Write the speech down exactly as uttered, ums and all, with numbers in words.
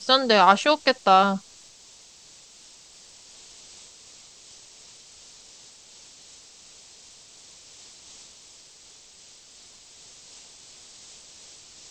비싼데 아쉬웠겠다.